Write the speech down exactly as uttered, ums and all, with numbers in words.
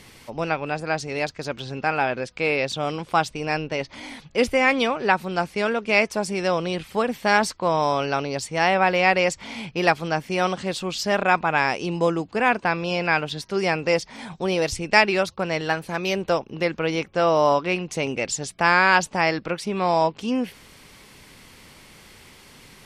Bueno, algunas de las ideas que se presentan, la verdad es que son fascinantes. Este año, la Fundación lo que ha hecho ha sido unir fuerzas con la Universidad de Baleares y la Fundación Jesús Serra para involucrar también a los estudiantes universitarios con el lanzamiento del proyecto Game Changers. Está hasta el próximo quince